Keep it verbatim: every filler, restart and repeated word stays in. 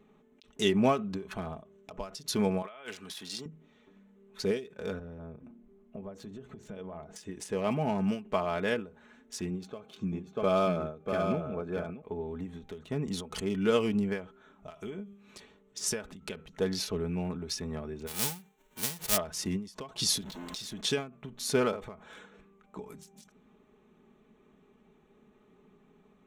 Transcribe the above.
Et moi, de, enfin, à partir de ce moment-là, je me suis dit, vous savez, euh, on va se dire que ça, voilà, c'est, c'est vraiment un monde parallèle. C'est une histoire qui n'est pas, pas canon, on va dire, canon. Au livre de Tolkien. Ils ont créé leur univers à eux. Certes, ils capitalisent sur le nom Le Seigneur des Anneaux. Mais voilà, c'est une histoire qui se, qui se tient toute seule. Enfin,